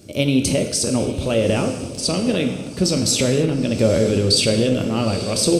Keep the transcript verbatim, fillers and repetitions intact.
any text and it will play it out. So I'm going to, because I'm Australian, I'm going to go over to Australian, and I like Russell.